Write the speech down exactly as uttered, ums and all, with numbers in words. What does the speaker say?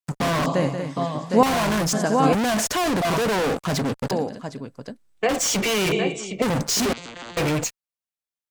어, 네. 어, 네. 무화과는 진짜 그 옛날 스타일을 그대로 가지고 있거든. 가지고 있거든. 내 집이 내 집이 어, 집